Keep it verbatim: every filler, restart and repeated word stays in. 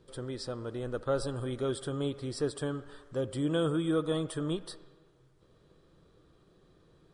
to meet somebody, and the person who he goes to meet, he says to him, "Do you know who you are going to meet?"